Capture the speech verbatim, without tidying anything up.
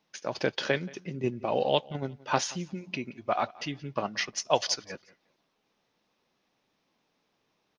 ist auch der Trend in den Bauordnungen passiven gegenüber aktiven Brandschutz aufzuwerten.